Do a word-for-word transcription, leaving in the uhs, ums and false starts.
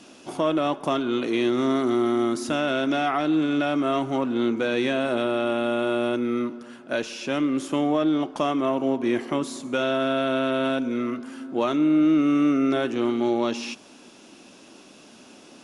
خلق الإنسان علمه البيان الشمس والقمر بحسبان والنجم والشمس